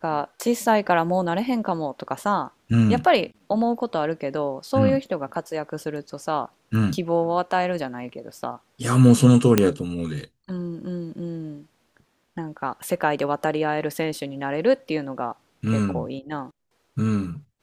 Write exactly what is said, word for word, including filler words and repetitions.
か小さいからもうなれへんかもとかさ、うん、やっぱり思うことあるけど、そういううん、人が活躍するとさ、うん。希望を与えるじゃないけどさ、いや、もうその通りやと思うで。うんうんうん、なんか世界で渡り合える選手になれるっていうのが結構うん、いいな。うん。